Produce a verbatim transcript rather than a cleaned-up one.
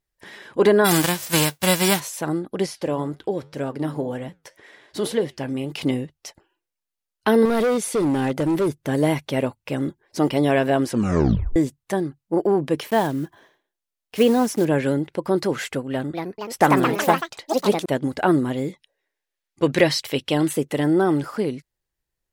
och den andra sveper över hjässan och det stramt åtdragna håret som slutar med en knut. Ann-Marie synar den vita läkarrocken som kan göra vem som är liten och obekväm. Kvinnan snurrar runt på kontorstolen, stannar kvart, riktad mot Ann-Marie. På bröstfickan sitter en namnskylt.